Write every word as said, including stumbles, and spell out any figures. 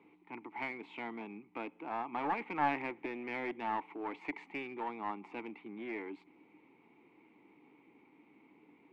kind of preparing the sermon, but uh, my wife and I have been married now for sixteen, going on seventeen years.